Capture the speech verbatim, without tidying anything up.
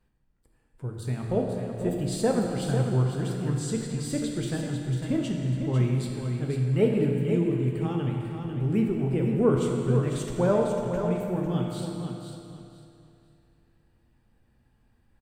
For example, fifty-seven percent of workers and sixty-six percent of retention employees have a negative view of the economy and believe it will get worse over the next twelve to twenty-four months.